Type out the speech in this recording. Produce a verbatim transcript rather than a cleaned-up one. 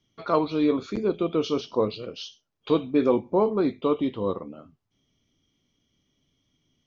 La causa i el fi de totes les coses: tot ve del poble i tot hi torna.